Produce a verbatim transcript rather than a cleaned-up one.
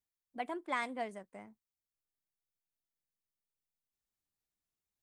But हम plan कर सकते हैं।